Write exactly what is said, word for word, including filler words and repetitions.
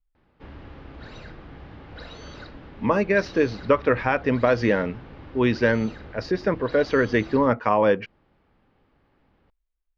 My guest is Doctor Hatem Bazian, who is an assistant professor at Zaytuna College